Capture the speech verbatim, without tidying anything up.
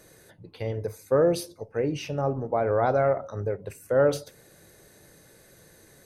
became the first operational mobile radar under the first